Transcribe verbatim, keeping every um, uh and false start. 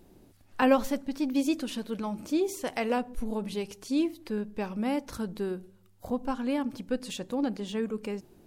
Alors cette petite visite au château de Lantis, elle a pour objectif de permettre de reparler un petit peu de ce château. On a déjà eu l'occasion